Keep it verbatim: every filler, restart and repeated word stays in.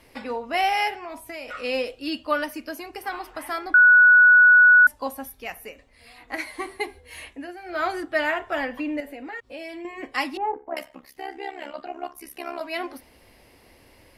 llover, no sé, eh, y con la situación que estamos pasando, cosas que hacer. Entonces nos vamos a esperar para el fin de semana. En ayer, pues, porque ustedes vieron el otro vlog, si es que no lo vieron, pues